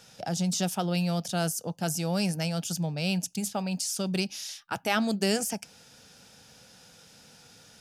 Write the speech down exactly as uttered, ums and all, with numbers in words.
A gente já falou em outras ocasiões, né, em outros momentos, principalmente sobre até a mudança